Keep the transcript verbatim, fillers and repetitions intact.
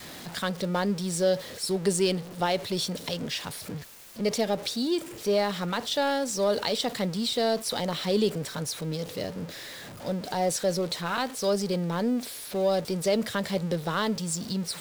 erkrankte Mann diese so gesehen weiblichen Eigenschaften. In der Therapie der Hamadscha soll Aisha Kandisha zu einer Heiligen transformiert werden. Und als Resultat soll sie den Mann vor denselben Krankheiten bewahren, die sie ihm